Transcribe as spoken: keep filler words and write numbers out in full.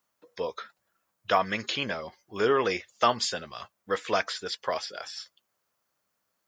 book, Domenichino, literally "thumb cinema", reflects this process.